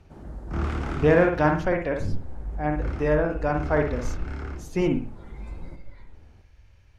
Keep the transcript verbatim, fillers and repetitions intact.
There are gunfighters and there are gunfighters. Scene.